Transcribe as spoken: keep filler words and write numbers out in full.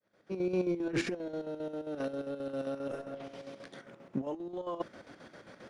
يشاء والله